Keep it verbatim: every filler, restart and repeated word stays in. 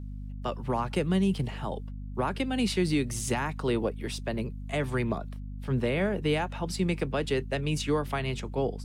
But Rocket Money can help. Rocket Money shows you exactly what you're spending every month. From there, the app helps you make a budget that meets your financial goals.